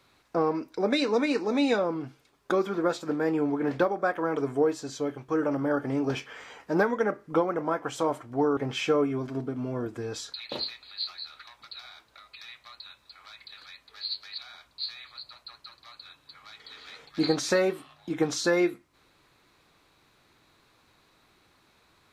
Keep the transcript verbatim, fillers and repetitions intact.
Um, let me let me let me um go through the rest of the menu, and we're going to double back around to the voices so I can put it on American English, and then we're going to go into Microsoft Word and show you a little bit more of this. You can save. You can save.